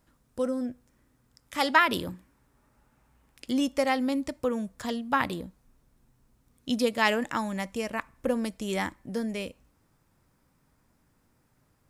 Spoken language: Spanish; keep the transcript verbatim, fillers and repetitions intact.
por un calvario, literalmente por un calvario, y llegaron a una tierra prometida donde